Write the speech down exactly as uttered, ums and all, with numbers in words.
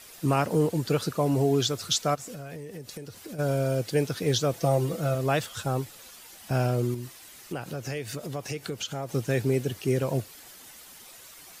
Maar om, om terug te komen, hoe is dat gestart? Uh, in in twintig twintig is dat dan uh, live gegaan. Um, nou, dat heeft wat hiccups gehad. Dat heeft meerdere keren ook